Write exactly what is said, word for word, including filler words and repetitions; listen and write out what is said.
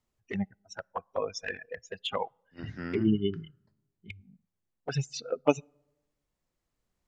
tiene que pasar por todo ese, ese show. Uh-huh. Y, y pues, es, pues